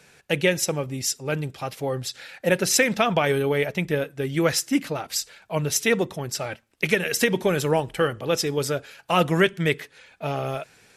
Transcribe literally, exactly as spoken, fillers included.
against some of these lending platforms. And at the same time, by the way, I think the, the U S D collapse on the stablecoin side, again, stablecoin is a wrong term, but let's say it was an algorithmic uh,